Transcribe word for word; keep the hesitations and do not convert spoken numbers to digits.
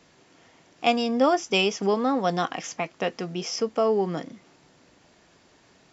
and in those days women were not expected to be superwomen